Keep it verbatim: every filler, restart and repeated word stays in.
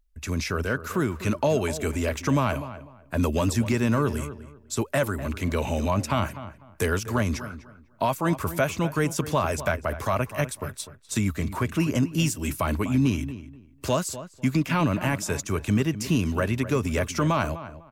to ensure their crew can always go the extra mile, and the ones who get in early so everyone can go home on time. There's Grainger, offering professional-grade supplies backed by product experts so you can quickly and easily find what you need. Plus, you can count on access to a committed team ready to go the extra mile